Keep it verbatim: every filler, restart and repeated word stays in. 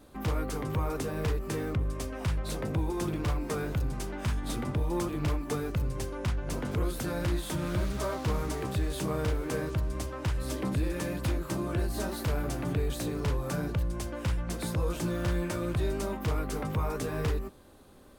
Пока падает небо, забудем об этом, забудем об этом. Мы просто рисуем по памяти свое лето. Среди этих улиц оставим лишь силуэт. Мы сложные люди, но пока падает